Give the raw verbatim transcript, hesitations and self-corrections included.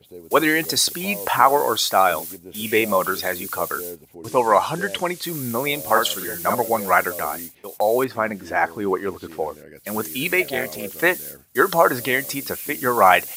Whether you're into speed, power, or style, eBay Motors has you covered. With over one hundred twenty-two million parts for your number one ride or die, you'll always find exactly what you're looking for. And with eBay Guaranteed Fit, your part is guaranteed to fit your ride